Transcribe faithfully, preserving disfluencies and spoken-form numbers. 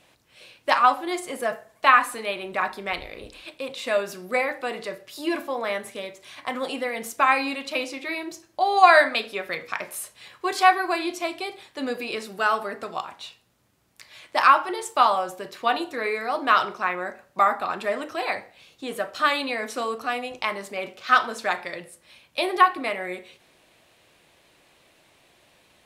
The Alpinist is a fascinating documentary. It shows rare footage of beautiful landscapes and will either inspire you to chase your dreams or make you afraid of heights. Whichever way you take it, the movie is well worth the watch. The Alpinist follows the twenty-three-year-old mountain climber Marc-Andre Leclerc. He is a pioneer of solo climbing and has made countless records. In the documentary,